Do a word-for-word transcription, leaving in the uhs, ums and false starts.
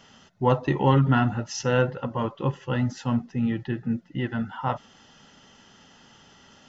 what the old man had said about offering something you didn't even have.